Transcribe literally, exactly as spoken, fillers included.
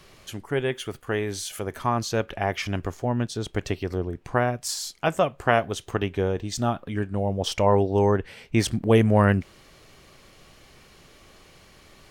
Some critics with praise for the concept, action, and performances, particularly Pratt's. I thought Pratt was pretty good. He's not your normal Star-Lord. He's way more in